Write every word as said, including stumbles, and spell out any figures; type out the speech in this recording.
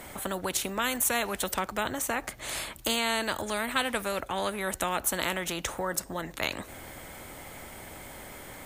in a witchy mindset, which I'll talk about in a sec, and learn how to devote all of your thoughts and energy towards one thing.